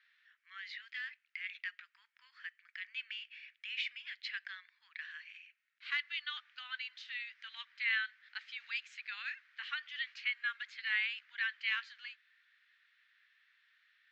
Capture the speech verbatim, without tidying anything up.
मौजूदा डेल्टा प्रकोप को खत्म करने में देश में अच्छा काम हो रहा है। Had we not gone into the lockdown a few weeks ago, the one hundred ten number today would undoubtedly